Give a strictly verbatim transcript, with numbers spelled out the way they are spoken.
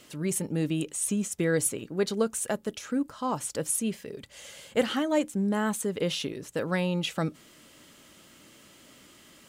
recent movie Seaspiracy, which looks at the true cost of seafood. It highlights massive issues that range from